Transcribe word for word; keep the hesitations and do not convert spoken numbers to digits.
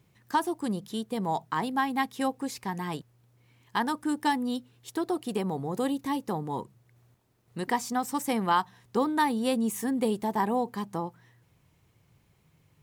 家族に聞いても曖昧な記憶しかない。あの空間にひとときでも戻りたいと思う。昔の祖先はどんな家に住んでいただろうかと、